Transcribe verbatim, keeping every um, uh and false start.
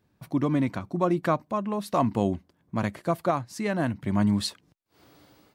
V Dominika Kubalíka padlo s tampou. Marek Kavka, C N N Prima News.